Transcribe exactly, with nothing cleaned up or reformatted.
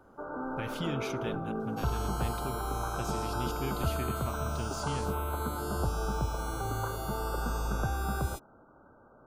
Bei vielen Studenten hat man den Eindruck, dass sie sich nicht wirklich für ihr Fach interessieren.